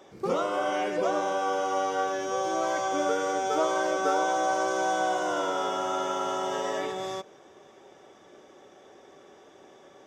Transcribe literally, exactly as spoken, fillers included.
Bye bye, Blackbird, bye bye.